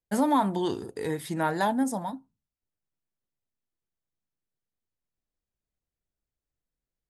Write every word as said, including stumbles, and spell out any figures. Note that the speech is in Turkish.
Ne zaman bu e, finaller ne zaman?